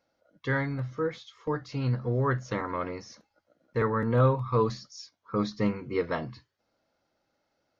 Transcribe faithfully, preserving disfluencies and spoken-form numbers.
During the first fourteen award ceremonies, there were no hosts hosting the event.